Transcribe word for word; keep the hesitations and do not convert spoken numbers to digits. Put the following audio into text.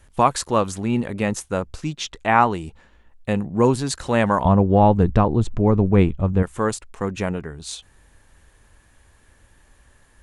Foxgloves lean against the pleached alley, and roses clamor on a wall that doubtless bore the weight of their first progenitors.